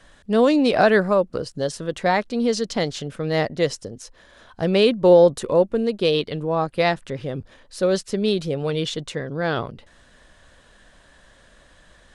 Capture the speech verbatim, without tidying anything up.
Knowing the utter hopelessness of attracting his attention from that distance, I made bold to open the gate and walk after him so as to meet him when he should turn round.